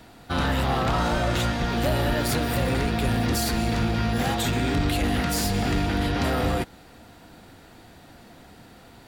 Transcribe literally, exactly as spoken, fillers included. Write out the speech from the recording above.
My heart, there's a vacancy that you can't see. No.